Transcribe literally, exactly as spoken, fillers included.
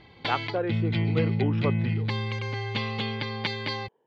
Doctor এসে ঘুমের ঔষধ দিল।